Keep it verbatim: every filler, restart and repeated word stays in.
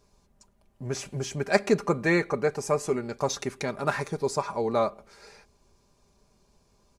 مش مش متاكد قد ايه قد ايه تسلسل النقاش كيف كان، انا حكيته صح او لا.